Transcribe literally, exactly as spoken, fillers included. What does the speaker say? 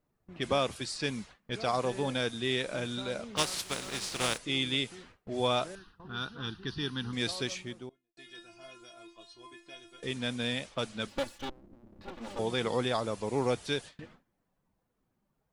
كبار في السن يتعرضون للقصف الإسرائيلي والكثير منهم يستشهدون نتيجة هذا القصف. وبالتالي فإنني قد نبهت المفوضية العليا على ضرورة